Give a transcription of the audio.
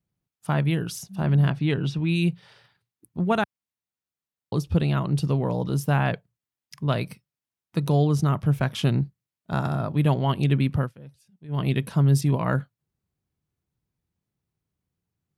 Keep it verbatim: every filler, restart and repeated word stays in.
five years, five and a half years. We, what I was putting out into the world is that, like, the goal is not perfection. Uh, we don't want you to be perfect. We want you to come as you are.